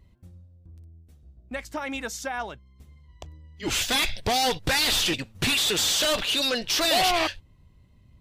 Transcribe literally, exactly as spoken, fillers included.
Next time, eat a salad. You fat, bald bastard! You piece of subhuman trash! Oh!